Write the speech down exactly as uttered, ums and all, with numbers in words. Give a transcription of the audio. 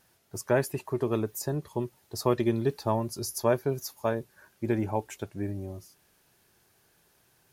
Das geistig-kulturelle Zentrum des heutigen Litauens ist zweifelsfrei wieder die Hauptstadt Vilnius.